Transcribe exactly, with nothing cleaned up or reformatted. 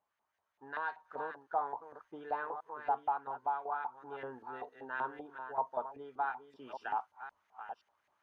Na krótką chwilę zapanowała między nami kłopotliwa cisza.